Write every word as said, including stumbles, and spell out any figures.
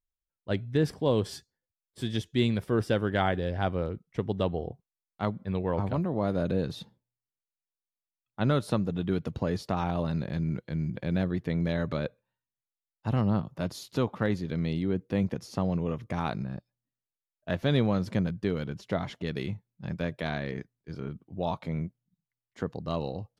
like this close to just being the first ever guy to have a triple double in the World I Cup. I wonder why that is. I know it's something to do with the play style and and and and everything there, but I don't know. That's still crazy to me. You would think that someone would have gotten it. If anyone's gonna do it, it's Josh Giddey. Like, that guy is a walking triple double.